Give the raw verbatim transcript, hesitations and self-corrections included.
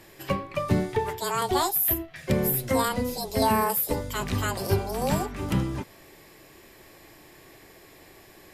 Oke lah guys, sekian video singkat kali ini.